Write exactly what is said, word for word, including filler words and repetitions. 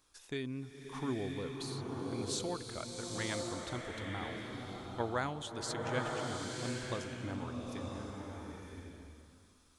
Thin, cruel lips, and the sword cut that ran from temple to mouth aroused the suggestion of an unpleasant memory within him.